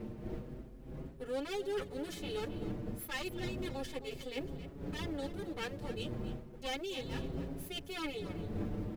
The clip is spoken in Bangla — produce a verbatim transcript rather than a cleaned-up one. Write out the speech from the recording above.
রোনাল্ডোর অনুশীলন সাইড লাইনে বসে দেখলেন তার নতুন বান্ধবী ড্যানিয়েলা সেকেয়ারিওন।